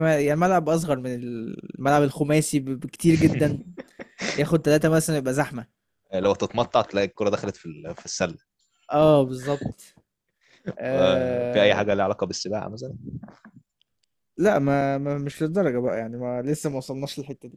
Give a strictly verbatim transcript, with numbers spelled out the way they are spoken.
يعني الملعب اصغر من الملعب الخماسي ب- بكتير جدا، ياخد ثلاثة مثلا يبقى زحمة. لو تتمطع تلاقي الكرة دخلت في ال- في السلة. اه بالظبط. آه، في اي آه حاجة لها علاقة بالسباحة مثلا؟ لا ما, ما مش للدرجة بقى يعني، ما لسه ما وصلناش للحتة دي.